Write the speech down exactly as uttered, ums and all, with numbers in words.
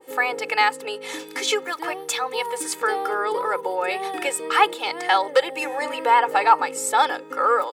frantic and asked me, could you real quick tell me if this is for a girl or a boy? Because I can't tell, but it'd be really bad if I got my son a girl.